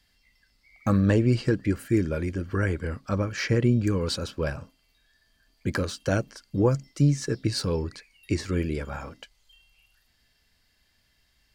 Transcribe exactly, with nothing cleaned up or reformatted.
and maybe help you feel a little braver about sharing yours as well, because that's what this episode is really about.